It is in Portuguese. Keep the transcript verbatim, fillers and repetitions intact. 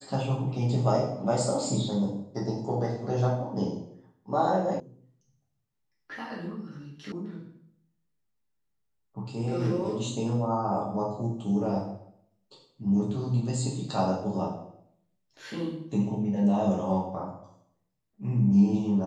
cachorro quente vai, vai salsicha ainda, porque tem cobertura já por dentro. Mas vai, Caramba, velho, que loucura. porque Eu eles vou. têm uma, uma cultura muito diversificada por lá. Sim. Tem comida da Europa, indígena,